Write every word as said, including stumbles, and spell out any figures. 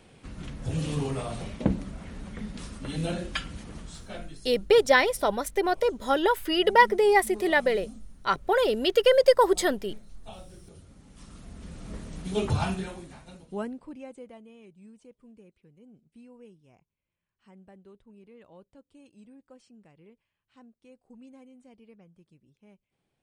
ଏବେ ଯାଏଁ ସମସ୍ତେ ମତେ ଭଲ ଫିଡ୍‌ବ୍ୟାକ୍ ଦେଇ ଆସିଥିଲା ବେଳେ ଆପଣ ଏମିତି କେମିତି କହୁଛନ୍ତି? 원 코리아 재단의 류재풍 대표는 비오에이에 한반도 통일을 어떻게 이룰 것인가를 함께 고민하는 자리를 만들기 위해